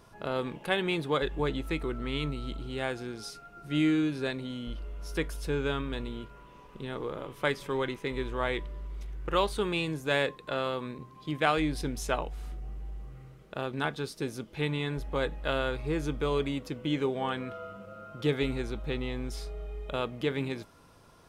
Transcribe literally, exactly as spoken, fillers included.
Um, kind of means what what you think it would mean. He, he has his views and he sticks to them, and he, you know, uh, fights for what he thinks is right. But it also means that um, he values himself, uh, not just his opinions, but uh, his ability to be the one giving his opinions, uh, giving his